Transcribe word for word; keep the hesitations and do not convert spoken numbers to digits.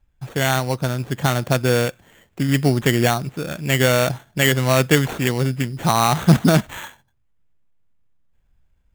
虽然我可能只看了他的第一部这个样子，那个那个什么，对不起，我是警察。